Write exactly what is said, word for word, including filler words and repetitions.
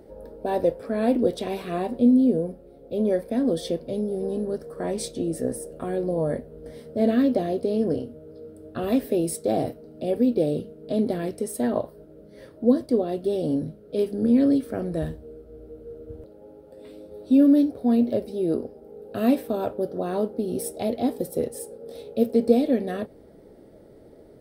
by the pride which I have in you, in your fellowship and union with Christ Jesus, our Lord, that I die daily. I face death every day and die to self. What do I gain if merely from the human point of view I fought with wild beasts at Ephesus? If the dead are not